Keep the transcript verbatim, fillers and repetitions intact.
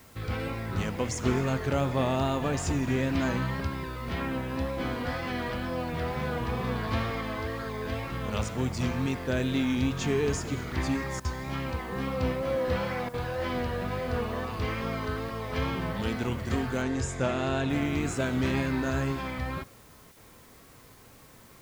Небо взвыло кровавой сиреной, разбудив металлических птиц. Мы друг друга не стали заменой.